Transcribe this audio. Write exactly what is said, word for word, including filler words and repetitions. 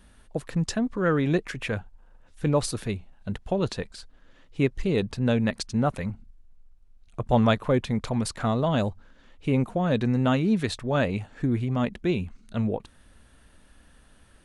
Of contemporary literature, philosophy, and politics, he appeared to know next to nothing. Upon my quoting Thomas Carlyle, he inquired in the naivest way who he might be, and what